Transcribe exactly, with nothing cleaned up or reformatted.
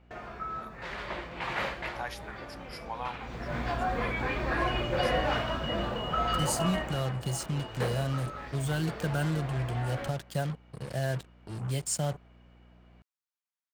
Taşları uçmuş falan mı? Kesinlikle abi, kesinlikle. Yani özellikle ben de duydum yatarken, eğer geç saat